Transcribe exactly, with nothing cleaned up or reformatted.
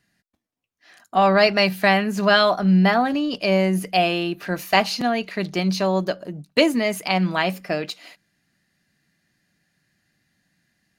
All right, my friends. Well, Melanie is a professionally credentialed business and life coach